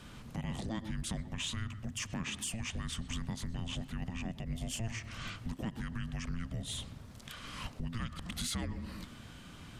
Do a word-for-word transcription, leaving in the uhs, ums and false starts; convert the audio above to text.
Para a regular emissão de parecer por despacho de sua excelência o Presidente da Assembleia Legislativa da Região Autónoma dos Açores, de quatro de abril de dois mil e doze. O direito de petição